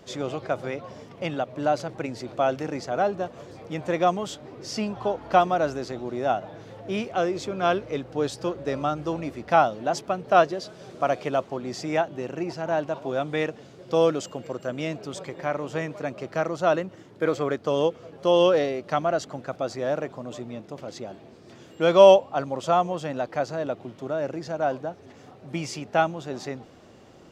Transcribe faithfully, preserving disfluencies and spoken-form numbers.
Delicioso café en la plaza principal de Risaralda y entregamos cinco cámaras de seguridad y adicional el puesto de mando unificado, las pantallas para que la policía de Risaralda puedan ver todos los comportamientos, qué carros entran, qué carros salen, pero sobre todo, todo eh, cámaras con capacidad de reconocimiento facial. Luego almorzamos en la Casa de la Cultura de Risaralda, visitamos el centro